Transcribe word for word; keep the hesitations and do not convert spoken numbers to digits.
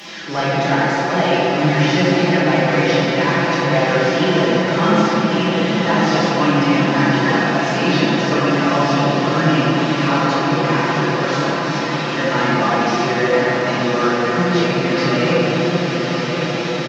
Like a tracks play, when you're shifting your vibration back to whatever feeling constantly, that's just going to impact your manifestation. So we are also learning how to look after yourselves, your mind, body, spirit, everything you are approaching here today.